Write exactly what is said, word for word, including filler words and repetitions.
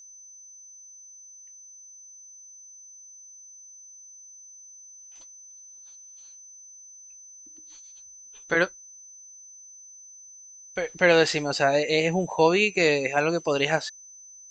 Pero, pe- pero decime, o sea, ¿es un hobby que es algo que podrías hacer?